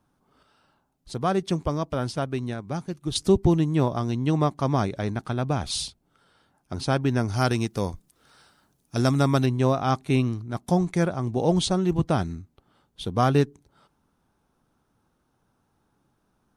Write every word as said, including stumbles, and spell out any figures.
Sabalit yung pangapalan, sabi niya, bakit gusto po ninyo ang inyong mga kamay ay nakalabas? Ang sabi ng haring ito, alam naman ninyo aking nakonquer ang buong sanlibutan, sabalit